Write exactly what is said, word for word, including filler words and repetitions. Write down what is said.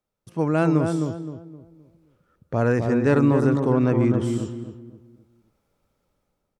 poblanos para defendernos del coronavirus.